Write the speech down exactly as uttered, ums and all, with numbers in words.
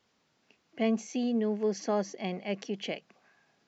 Pansy Novosource and Accucheck